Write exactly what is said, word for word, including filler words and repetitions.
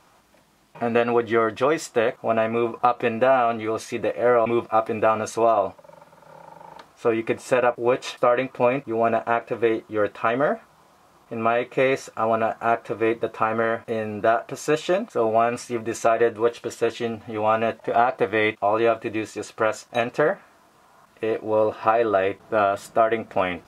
And then with your joystick, when I move up and down, you'll see the arrow move up and down as well. So you could set up which starting point you want to activate your timer. In my case, I want to activate the timer in that position. So once you've decided which position you want it to activate, all you have to do is just press enter. It will highlight the starting point.